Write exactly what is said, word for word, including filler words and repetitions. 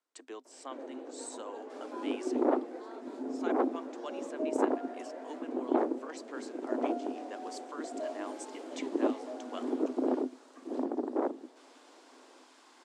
to build something so amazing. Cyberpunk twenty seventy-seven is an open-world, first-person R P G that was first announced in two thousand twelve.